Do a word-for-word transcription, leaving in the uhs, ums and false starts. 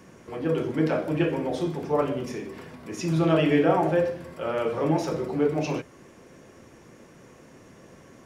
comment dire, de vous mettre à produire vos morceaux pour pouvoir les mixer. Mais si vous en arrivez là, en fait, euh, vraiment, ça peut complètement changer.